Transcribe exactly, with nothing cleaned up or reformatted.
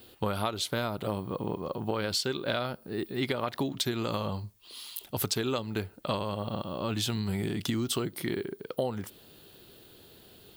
hvor jeg har det svært, og, og, og hvor jeg selv er ikke er ret god til at, at fortælle om det, og, og ligesom give udtryk ordentligt.